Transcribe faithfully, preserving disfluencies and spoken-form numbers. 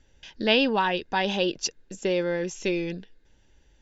Lay white by H zero soon.